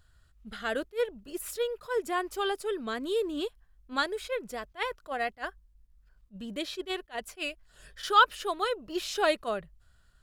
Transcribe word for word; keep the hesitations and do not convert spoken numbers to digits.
ভারতের বিশৃঙ্খল যান চলাচল মানিয়ে নিয়ে মানুষের যাতায়াত করাটা বিদেশীদের কাছে সবসময় বিস্ময়কর।